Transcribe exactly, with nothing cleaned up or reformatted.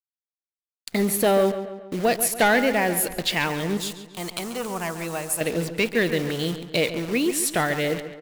And so what started as a challenge and ended when I realized that it was bigger than me, it restarted